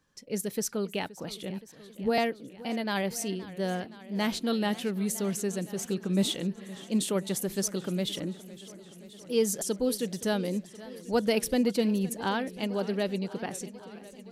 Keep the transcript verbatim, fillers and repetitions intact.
is the fiscal gap question, where N N R F C, the National Natural Resources and Fiscal Commission, in short, just the Fiscal Commission, is supposed to determine what the expenditure needs are and what the revenue capacity